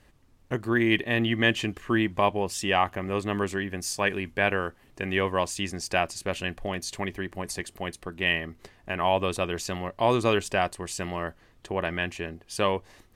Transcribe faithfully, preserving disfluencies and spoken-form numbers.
Agreed. And you mentioned pre-bubble Siakam. Those numbers are even slightly better than the overall season stats, especially in points, twenty-three point six points per game. And all those other similar, all those other stats were similar to what I mentioned. So